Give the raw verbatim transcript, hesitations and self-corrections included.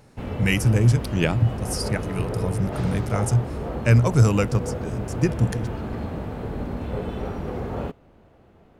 mee te lezen. Ja. Dat, ja, je wil er toch over kunnen meepraten. En ook wel heel leuk dat het dit boek is.